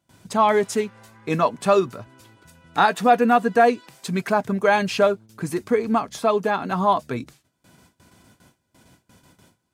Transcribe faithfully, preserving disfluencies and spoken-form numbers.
entirety in October. I had to add another date to me Clapham Ground show because it pretty much sold out in a heartbeat.